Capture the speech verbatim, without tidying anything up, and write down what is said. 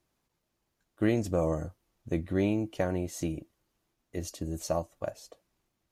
Greensboro, the Greene County seat, is to the southwest.